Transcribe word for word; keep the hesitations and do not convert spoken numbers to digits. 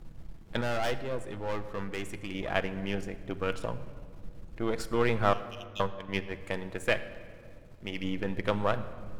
And our ideas evolved from basically adding music to birdsong to exploring how sound and music can intersect, maybe even become one.